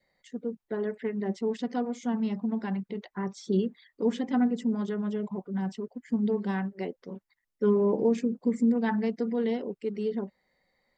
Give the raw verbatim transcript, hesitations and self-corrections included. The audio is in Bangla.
ছোটবেলার ফ্রেন্ড আছে, ওর সাথে অবশ্য আমি এখনো কানেক্টেড আছি। তো ওর সাথে আমার কিছু মজার মজার ঘটনা আছে। ও খুব সুন্দর গান গাইতো। তো ও সু- খুব সুন্দর গান গাইতো বলে ওকে দিয়ে